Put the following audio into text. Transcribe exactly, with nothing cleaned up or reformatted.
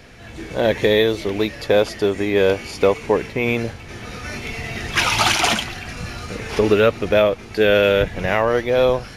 Okay, this is a leak test of the uh, Stealth fourteen. I filled it up about uh, an hour ago.